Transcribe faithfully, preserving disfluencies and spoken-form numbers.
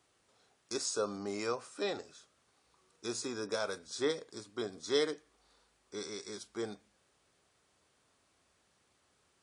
It's a meal finish. It's either got a jet, it's been jetted, it, it, it's been